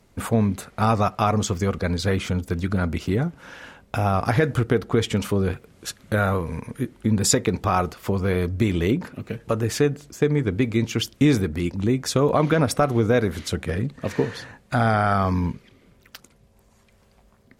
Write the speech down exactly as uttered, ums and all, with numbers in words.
informed other arms of the organizations that you're going to be here. Uh, I had prepared questions for the uh, in the second part for the B League, okay. But they said, Themi, the big interest is the big league, so I'm going to start with that if it's okay. Of course. Um,